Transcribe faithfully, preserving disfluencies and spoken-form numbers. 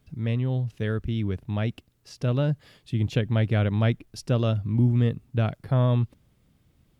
Manual Therapy with Mike Stella. So you can check Mike out at mike stella movement dot com.